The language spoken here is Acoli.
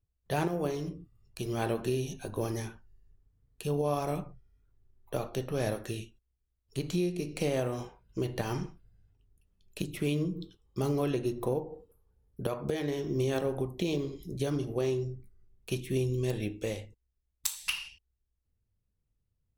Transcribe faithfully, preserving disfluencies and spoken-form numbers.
Dano weng kinywalogi agonya ki woro dok ki twerogi. Gitye ki kero me tam ki cwiny ma ngoligi kop dok bene myero gutim jami weng ki cwiny me ribbe.